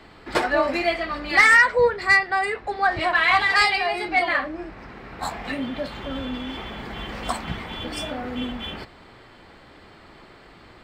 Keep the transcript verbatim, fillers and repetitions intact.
अबे उभी रह जा mummy aku na na umur dia bayar lagi aja pela